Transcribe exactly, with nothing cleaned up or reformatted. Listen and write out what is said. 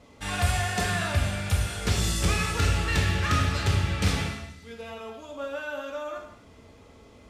Without a woman or